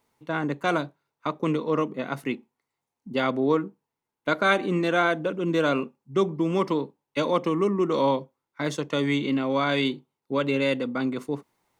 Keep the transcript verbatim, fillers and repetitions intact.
tande kala hakkunde Europe e Afrique jaabowol Dakar innira daɗondiral dogdu moto e oto lolluɗo o hayso tawi ina wawi waɗireede bange fof